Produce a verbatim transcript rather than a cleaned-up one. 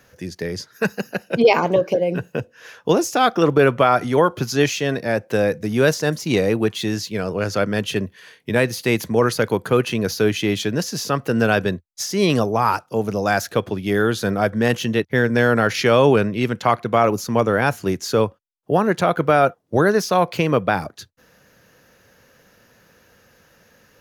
these days. Yeah, no kidding. Well, let's talk a little bit about your position at the, the U S M C A, which is, you know, as I mentioned, United States Motorcycle Coaching Association. This is something that I've been seeing a lot over the last couple of years, and I've mentioned it here and there in our show and even talked about it with some other athletes. So I wanted to talk about where this all came about.